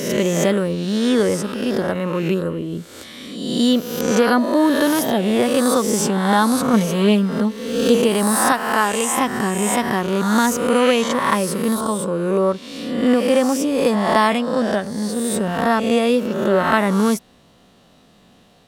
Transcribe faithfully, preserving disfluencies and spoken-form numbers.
experiencia lo he vivido, y hace poquito también volví a lo viví. Y llega un punto en nuestra vida que nos obsesionamos con el evento y queremos sacarle, sacarle, sacarle más provecho a eso que nos causó dolor. Y no queremos intentar encontrar una solución rápida y efectiva para nuestra